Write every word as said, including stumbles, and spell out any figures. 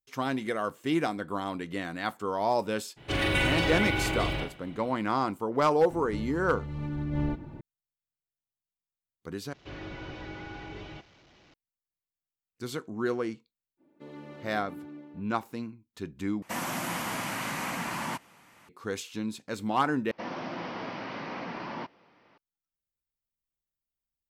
trying to get our feet on the ground again after all this pandemic stuff that's been going on for well over a year. But is that... Does it really have nothing to do with Christians as modern day?